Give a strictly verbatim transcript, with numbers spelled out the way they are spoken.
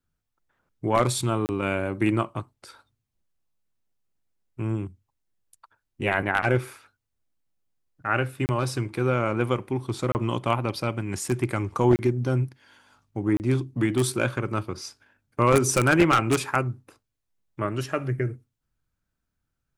وارسنال آه، بينقط. امم يعني عارف عارف في مواسم كده ليفربول خسرها بنقطة واحدة بسبب ان السيتي كان قوي جدا وبيدوس بيدوس لاخر نفس. هو السنة دي ما عندوش حد ما عندوش حد كده.